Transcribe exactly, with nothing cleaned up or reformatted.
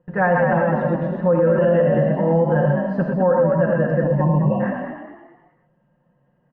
guys uh, switch to Toyota and just all the support and stuff that's going to come with that.